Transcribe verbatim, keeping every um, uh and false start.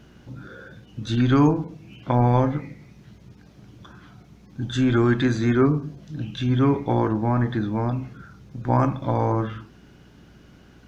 zero or zero, it is zero, zero or one, it is one, one or